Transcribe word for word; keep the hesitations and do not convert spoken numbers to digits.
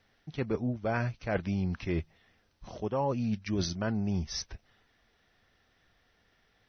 که به او وحی کردیم که خدایی جز من نیست.